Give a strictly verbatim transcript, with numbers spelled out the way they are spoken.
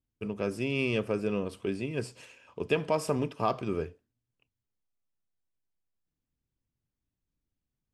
no casinha, fazendo as coisinhas, o tempo passa muito rápido, velho.